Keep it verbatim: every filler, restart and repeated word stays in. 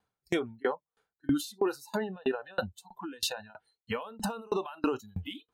태우는겨. 그리고 시골에서 삼 일만 일하면 초콜릿이 아니라 연탄으로도 만들어주는디.